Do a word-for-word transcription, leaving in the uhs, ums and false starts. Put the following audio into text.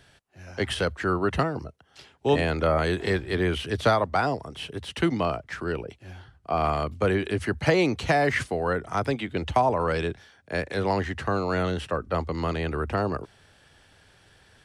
yeah. except your retirement. Well, and uh, it, it is it's out of balance. It's too much, really. Yeah. Uh, but if you're paying cash for it, I think you can tolerate it as long as you turn around and start dumping money into retirement.